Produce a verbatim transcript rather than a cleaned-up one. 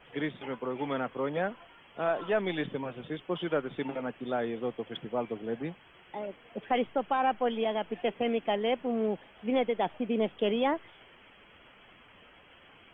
κρίσεις με προηγούμενα χρόνια. Α, για μιλήστε μας εσείς, πώς είδατε σήμερα να κυλάει εδώ το φεστιβάλ το Γλέντι? Ε, ευχαριστώ πάρα πολύ αγαπητέ Θέμη Καλέ που μου δίνετε αυτή την ευκαιρία.